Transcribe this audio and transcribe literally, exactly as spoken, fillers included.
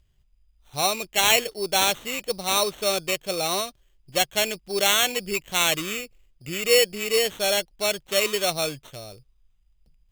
हम काल्हि उदासीक भाव सँ देखलहुँ जखन पुरान भिखारी धीरे धीरे सड़क पर चलि रहल छल।